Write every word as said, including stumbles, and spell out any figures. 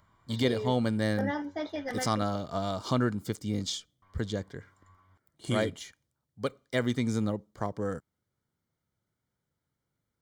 You get it home, and then it's on a, a one hundred fifty inch projector. Huge. Right? But everything's in the proper